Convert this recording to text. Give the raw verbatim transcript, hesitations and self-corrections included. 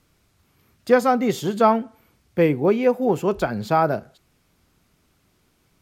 加上第十章北国耶户所斩杀的